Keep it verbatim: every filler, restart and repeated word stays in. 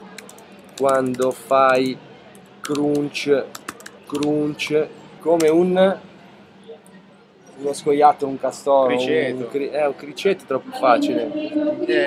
quando fai crunch, crunch, come un uno scoiattolo, un castoro, criceto. Un, cri, eh, un criceto è troppo facile. Eh.